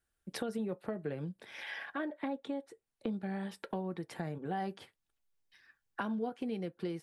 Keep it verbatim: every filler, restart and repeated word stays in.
It wasn't your problem. And I get embarrassed all the time. Like, I'm working in a place